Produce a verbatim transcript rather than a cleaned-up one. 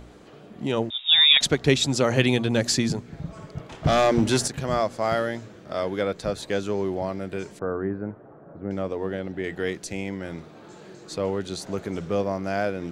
you know, your expectations are heading into next season? Um, just to come out firing. Uh, we got a tough schedule. We wanted it for a reason. We know that we're going to be a great team, and so we're just looking to build on that and